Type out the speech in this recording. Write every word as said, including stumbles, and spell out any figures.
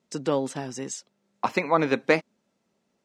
to dolls' houses. I think one of the best